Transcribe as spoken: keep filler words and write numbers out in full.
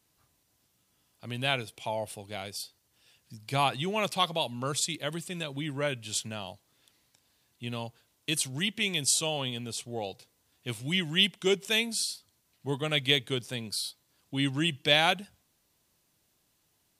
I mean, that is powerful, guys. God, you want to talk about mercy? Everything that we read just now, you know, it's reaping and sowing in this world. If we reap good things, we're going to get good things. We reap bad,